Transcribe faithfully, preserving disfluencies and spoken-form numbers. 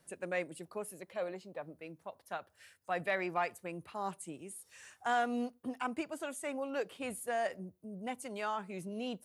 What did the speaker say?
at the moment, which of course is a coalition government being propped up by very right-wing parties. Um, and people sort of saying, well, look, his uh, Netanyahu's need